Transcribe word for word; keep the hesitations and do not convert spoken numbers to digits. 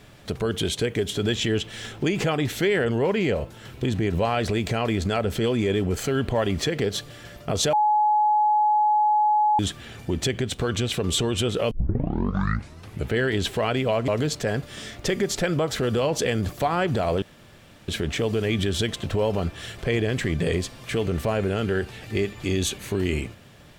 to purchase tickets to this year's Lee County Fair and Rodeo. Please be advised, Lee County is not affiliated with third-party tickets. Now, sell with tickets purchased from sources of the fair is Friday, August tenth. Tickets ten bucks for adults and five dollars for children ages six to twelve on paid entry days. Children five and under, it is free.